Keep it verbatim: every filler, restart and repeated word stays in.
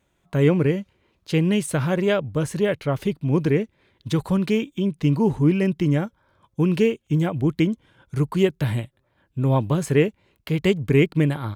ᱛᱟᱭᱚᱢ ᱨᱮ ᱪᱮᱱᱱᱟᱭ ᱥᱟᱦᱟᱨ ᱨᱮᱭᱟᱜ ᱵᱟᱥ ᱨᱮᱭᱟᱜ ᱴᱨᱟᱯᱷᱤᱠ ᱢᱩᱫᱽᱨᱮ ᱡᱚᱠᱷᱚᱱ ᱜᱮ ᱤᱧ ᱛᱤᱸᱜᱩ ᱦᱩᱭ ᱞᱮᱱ ᱛᱤᱧᱟᱹ ᱩᱱᱜᱮ ᱤᱧᱟᱹᱜ ᱵᱩᱴᱤᱧ ᱨᱩᱠᱩᱭᱮᱫ ᱛᱟᱦᱮᱸ ᱾ ᱱᱚᱶᱟ ᱵᱟᱥ ᱨᱮ ᱠᱮᱴᱮᱡ ᱵᱨᱮᱠ ᱢᱮᱱᱟᱜᱼᱟ ᱾